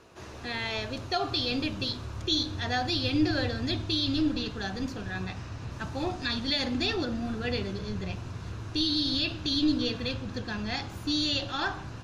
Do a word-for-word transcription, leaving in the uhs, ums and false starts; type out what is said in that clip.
Without end D D அதாவது end word வந்து teeny முடியக்கூடாதுன்னு சொல்கிறாங்க. அப்போது நான் இதில் இருந்தே ஒரு மூணு வேர்டு எழுது எழுதுகிறேன். டிஇஏ டி நீங்கள் ஏற்கனவே கொடுத்துருக்காங்க. சிஏஆர்